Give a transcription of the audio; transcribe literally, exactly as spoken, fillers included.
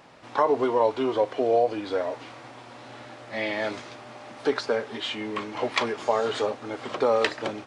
probably what I'll do is I'll pull all these out and fix that issue, and hopefully it fires up, and if it does, then